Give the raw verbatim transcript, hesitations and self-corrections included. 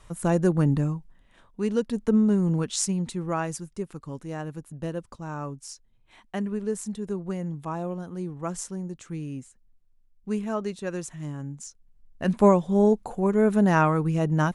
Outside the window, we looked at the moon, which seemed to rise with difficulty out of its bed of clouds, and we listened to the wind violently rustling the trees. We held each other's hands, and for a whole quarter of an hour we had not